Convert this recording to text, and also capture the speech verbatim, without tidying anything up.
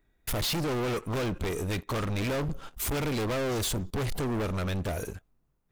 fallido gol- golpe de Kornilov fue relevado de su puesto gubernamental.